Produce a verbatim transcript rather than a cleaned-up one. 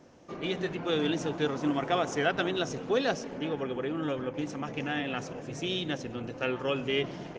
¿Y este tipo de violencia, usted recién lo marcaba, se da también en las escuelas? Digo, porque por ahí uno lo, lo piensa más que nada en las oficinas, en donde está el rol de